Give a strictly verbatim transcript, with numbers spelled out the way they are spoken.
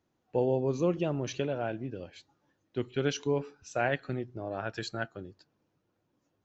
بابابزرگم مشکل قلبی داشت. دکترش گفت سعی کنید ناراحتش نکنید.